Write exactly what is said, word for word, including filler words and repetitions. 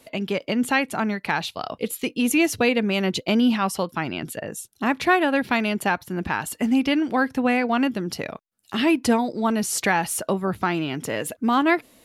and get insights on your cash flow. It's the easiest way to manage any household finances. I've tried other finance apps in the past, and they didn't work the way I wanted them to. I don't want to stress over finances. Monarch